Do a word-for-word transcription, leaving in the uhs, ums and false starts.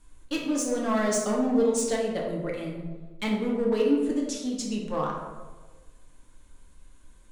It was Lenara's own little study that we were in, and we were waiting for the tea to be brought.